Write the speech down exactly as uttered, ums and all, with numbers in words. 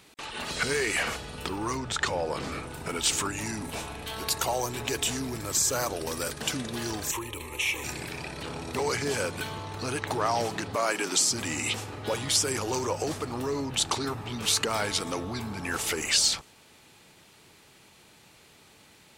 Hey, the road's calling, and it's for you. It's calling to get you in the saddle of that two-wheel freedom machine. Go ahead, let it growl goodbye to the city while you say hello to open roads, clear blue skies, and the wind in your face.